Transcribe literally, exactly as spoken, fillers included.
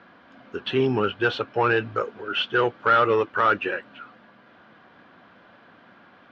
The team was disappointed but were still proud of the project.